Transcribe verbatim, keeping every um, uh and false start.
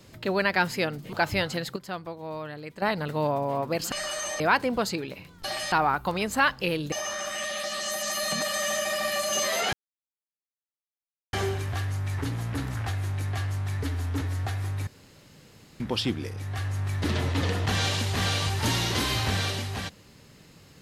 Qué buena canción. Vocación, se le escucha un poco la letra en algo versa. Debate imposible. Estaba, comienza el... De- Imposible.